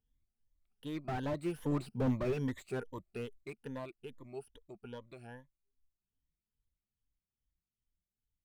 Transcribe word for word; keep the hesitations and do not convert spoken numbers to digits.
ਕੀ Balaji foods Bombay mixture ਉੱਤੇ ਇੱਕ ਨਾਲ ਇੱਕ ਮੁਫਤ ਉਪਲਬਧ ਹੈ?